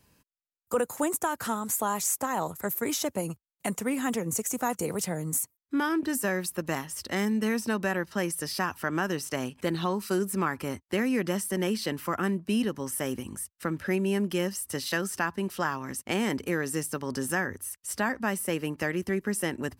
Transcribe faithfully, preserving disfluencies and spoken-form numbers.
Go to quince.com slash style for free shipping and three sixty-five day returns. Mom deserves the best, and there's no better place to shop for Mother's Day than Whole Foods Market. They're your destination for unbeatable savings, from premium gifts to show-stopping flowers and irresistible desserts. Start by saving thirty-three percent with